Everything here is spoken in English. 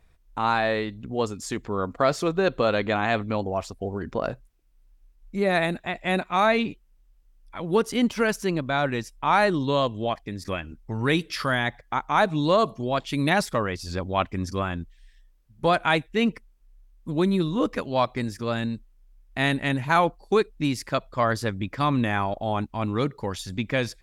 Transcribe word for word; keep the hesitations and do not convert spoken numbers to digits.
I wasn't super impressed with it, but again, I haven't been able to watch the full replay. Yeah, and and I, what's interesting about it is I love Watkins Glen. Great track. I, I've loved watching NASCAR races at Watkins Glen, but I think when you look at Watkins Glen and and how quick these Cup cars have become now on on road courses, because